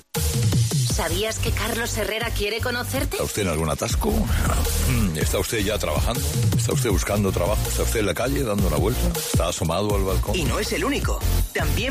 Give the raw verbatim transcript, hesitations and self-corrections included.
¿Sabías que Carlos Herrera quiere conocerte? ¿Está usted en algún atasco? ¿Está usted ya trabajando? ¿Está usted buscando trabajo? ¿Está usted en la calle dando una vuelta? ¿Está asomado al balcón? Y no es el único. También